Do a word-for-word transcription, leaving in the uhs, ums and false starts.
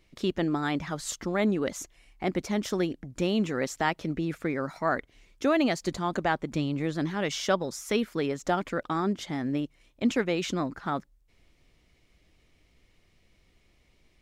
Keep in mind how strenuous and potentially dangerous that can be for your heart. Joining us to talk about the dangers and how to shovel safely is Doctor An Chen, the interventional